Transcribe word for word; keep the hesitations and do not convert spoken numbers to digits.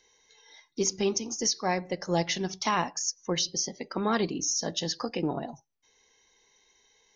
These paintings describe the collection of tax for specific commodities such as cooking oil.